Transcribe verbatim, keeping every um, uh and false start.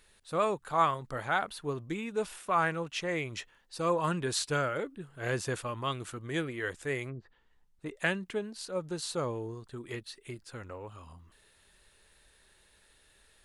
So calm, perhaps, will be the final change, so undisturbed, as if among familiar things, the entrance of the soul to its eternal home.